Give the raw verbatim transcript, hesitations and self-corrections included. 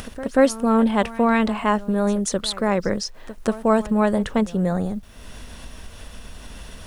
The first loan had four and a half million subscribers, the fourth more than twenty million.